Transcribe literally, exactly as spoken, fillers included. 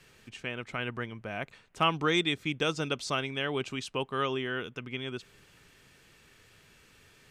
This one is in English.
Huge fan of trying to bring him back. Tom Brady, if he does end up signing there, which we spoke earlier at the beginning of this